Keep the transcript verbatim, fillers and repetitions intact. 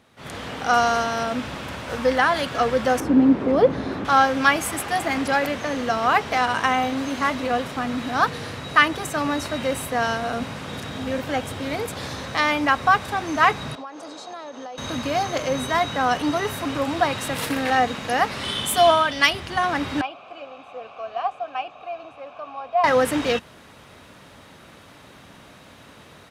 um villa, like uh, with the swimming pool. Uh, my sisters enjoyed it a lot, uh, and we had real fun here. Thank you so much for this uh, beautiful experience. And apart from that, one suggestion I would like to give is that uh, ingola food romba exceptional la irukku. So night la vandu night cravings irukolla, so night cravings irukumbodhu I wasn't able